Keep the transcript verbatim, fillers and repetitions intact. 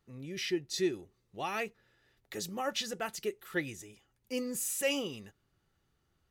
and you should too. Why? Because March is about to get crazy. Insane!